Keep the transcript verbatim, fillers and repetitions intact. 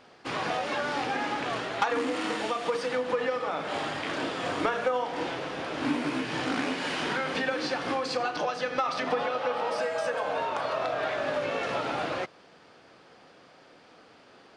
Allez, on va procéder au podium. Maintenant, le pilote Cherko sur la troisième marche du podium, le français excellent.